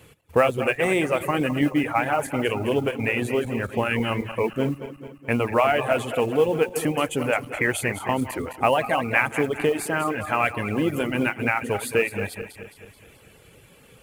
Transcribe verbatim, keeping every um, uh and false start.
Whereas with the A's, I find the new beat hi-hats can get a little bit nasally when you're playing them open, and the ride has just a little bit too much of that piercing hum to it. I like how natural the K's sound and how I can leave them in that natural state.